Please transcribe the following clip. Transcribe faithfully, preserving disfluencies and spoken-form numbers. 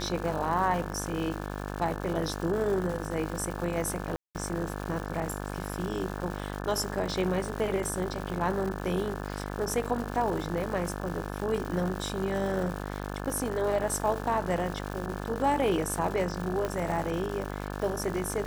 chega lá e você vai pelas dunas, aí você conhece aquelas piscinas naturais que ficam. Nossa, o que eu achei mais interessante é que lá não tem, não sei como tá hoje, né? Mas quando eu fui, não tinha, tipo assim, não era asfaltado, era tipo tudo areia, sabe? As ruas era areia, então você descia